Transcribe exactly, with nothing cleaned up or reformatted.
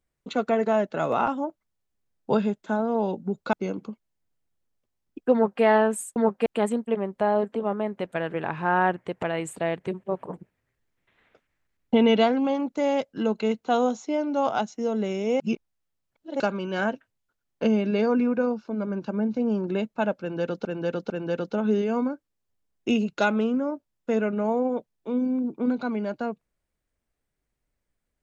mucha carga de trabajo, pues he estado buscando tiempo. ¿Y como que has, como que, que has implementado últimamente para relajarte, para distraerte un poco? Generalmente lo que he estado haciendo ha sido leer y caminar. Eh, leo libros fundamentalmente en inglés para aprender, aprender, aprender otros idiomas y camino, pero no un- una caminata